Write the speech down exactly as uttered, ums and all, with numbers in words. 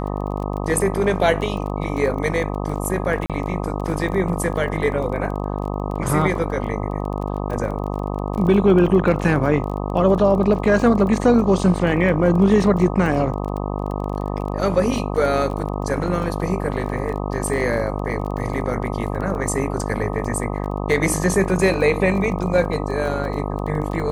जैसे तूने पार्टी ली है, मैंने तुझसे पार्टी ली थी, तु, तुझे भी मुझसे पार्टी लेना होगा ना, इसीलिए हाँ तो कर लेंगे। अच्छा बिल्कुल बिल्कुल करते हैं भाई। और बताओ मतलब कैसे, मतलब किस तरह के क्वेश्चंस रहेंगे? मैं मुझे इस बार जीतना है यार। आ, वही आ, कुछ जनरल नॉलेज पे ही कर लेते हैं, जैसे पे, पहली बार भी किए थे ना, वैसे ही कुछ कर लेते हैं। जैसे केबीसी जैसे तुझे लाइफ लाइन भी दूंगा कि फिफ्टी